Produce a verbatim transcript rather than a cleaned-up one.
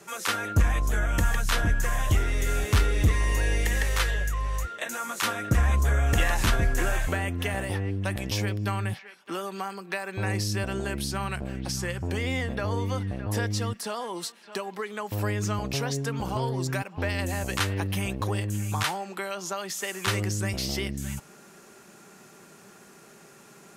I'ma smack that girl, I'ma smack that, yeah. And I'ma smack that girl, yeah. Smack that. Look back at it, like you tripped on it. Little mama got a nice set of lips on her. I said bend over, touch your toes. Don't bring no friends, I don't trust them hoes. Got a bad habit, I can't quit. My homegirls always say the niggas ain't shit.